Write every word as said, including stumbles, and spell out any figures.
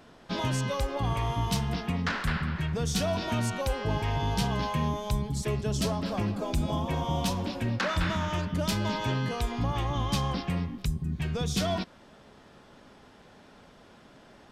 must go on. The show must go on. So just rock on, come on. Come on, come on, come on. The show